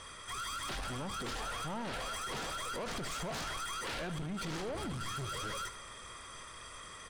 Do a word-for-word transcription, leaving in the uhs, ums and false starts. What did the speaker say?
What the fuck? What the fuck? Er bringt ihn um!